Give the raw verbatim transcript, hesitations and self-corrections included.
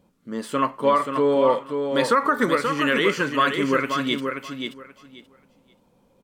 Me ne sono accorto, me ne sono accorto, me ne sono accorto in Warcraft Generations, ma anche in Warcraft dieci.